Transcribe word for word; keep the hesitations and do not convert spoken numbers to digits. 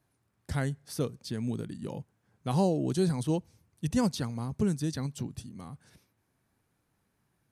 开设节目的理由。然后我就想说，一定要讲吗？不能直接讲主题吗？